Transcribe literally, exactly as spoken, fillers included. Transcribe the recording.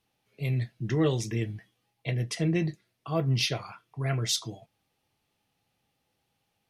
in Droylsden and attended Audenshaw Grammar School.